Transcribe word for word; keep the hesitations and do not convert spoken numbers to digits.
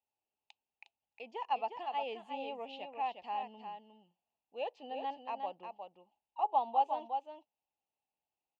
Eja abakan ayezin rohye krataa no mu. We tunanan abodo. Obon bozan